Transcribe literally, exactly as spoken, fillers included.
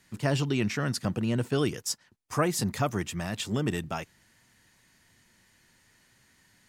Casualty Insurance Company and Affiliates. Price and coverage match limited by